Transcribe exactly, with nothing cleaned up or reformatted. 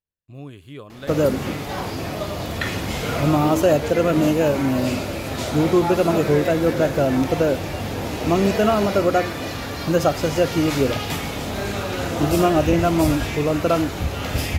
මූ එහි ඔන්ලයින් මම ආස ඇත්තටම මේක මේ YouTube එක මගේ ෆුල් ටයිම් ජොබ් එකක් කරන්න. මොකද මම හිතනවා මට ගොඩක් හොඳ සක්සස් එකක් කියේ කියලා. ඉතින් මම අද ඉඳන් මම පුළුවන් තරම්